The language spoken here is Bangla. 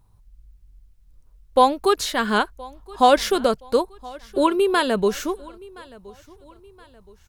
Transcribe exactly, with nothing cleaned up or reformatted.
পঙ্কজ সাহা, হর্ষ দত্ত, ঊর্মিমালা বসু